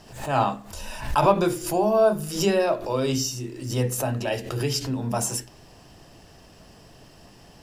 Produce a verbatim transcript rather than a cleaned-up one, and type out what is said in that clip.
Ja, aber bevor wir euch jetzt dann gleich berichten, um was es